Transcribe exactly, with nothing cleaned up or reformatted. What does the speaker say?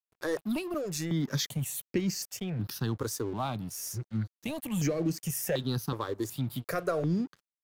É, lembram de, acho que é Space Team, que saiu pra celulares? Uh-uh. Tem outros jogos que seguem essa vibe, assim, que cada um